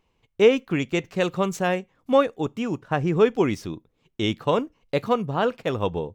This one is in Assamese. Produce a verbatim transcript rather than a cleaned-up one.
এই ক্ৰিকেট খেলখন চাই মই অতি উৎসাহী হৈ পৰিছোঁ! এইখন এখন ভাল খেল হ'ব।